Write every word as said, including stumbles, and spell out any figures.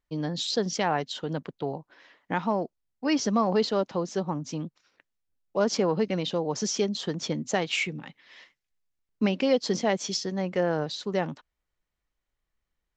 你能剩下来存的不多。然后为什么我会说投资黄金？而且我会跟你说，我是先存钱再去买，每个月存下来，其实那个数量